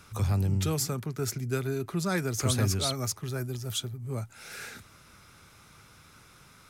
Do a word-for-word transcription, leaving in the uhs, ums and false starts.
kochanym... Joe Sample to jest lider Crusaders, Crusaders. a u nas Crusaders zawsze była.